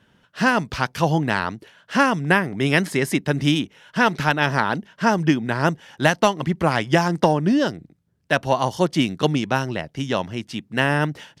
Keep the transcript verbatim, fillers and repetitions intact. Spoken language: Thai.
ห้ามพักเข้าห้องน้ำห้ามนั่งไม่งั้นเสียสิทธิ์ทันทีห้ามทานอาหารห้ามดื่มน้ำและต้องอภิปรายอย่างต่อเนื่องแต่พอเอาเข้าจริงก็มีบ้างแหละที่ยอมให้จิบน้ำ